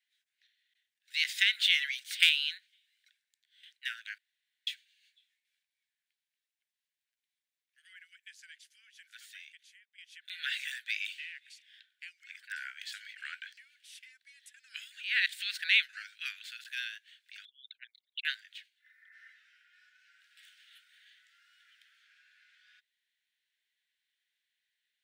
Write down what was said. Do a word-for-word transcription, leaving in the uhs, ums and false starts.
The Ascension retain. Now they're gonna. We're going to witness an explosion for the Breaking Championship. Who am I gonna be? Next. And we it's not obvious on me, Ronda. Oh yeah, it's False name as well, so it's gonna be a whole different challenge.